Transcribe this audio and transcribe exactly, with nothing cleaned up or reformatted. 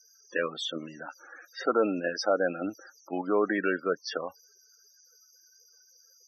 되었습니다. 서른네 살에는 부교리를 거쳐